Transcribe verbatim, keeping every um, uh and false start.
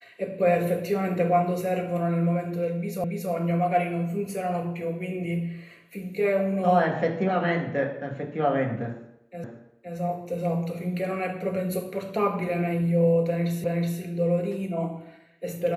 e poi effettivamente quando servono nel momento del bisogno magari non funzionano più, quindi finché uno... No, effettivamente, effettivamente. Esatto, esatto, finché non è proprio insopportabile è meglio tenersi, tenersi il dolorino e sperare